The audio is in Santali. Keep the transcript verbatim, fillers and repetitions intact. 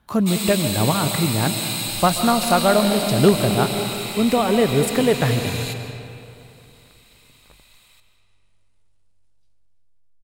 ᱠᱷᱚᱱ ᱢᱤᱫᱴᱟᱝ ᱱᱟᱣᱟ ᱟᱹᱠᱷᱨᱤᱧᱟᱱ ᱯᱟᱥᱱᱟᱣ ᱥᱟᱜᱟᱲᱚᱢ ᱞᱮ ᱪᱟᱹᱞᱩ ᱟᱠᱟᱫᱟ ᱩᱱᱫᱚ ᱟᱞᱮ ᱨᱟᱹᱥᱠᱟᱹ ᱞᱮ ᱛᱟᱦᱮᱸ ᱠᱟᱱᱟ ᱾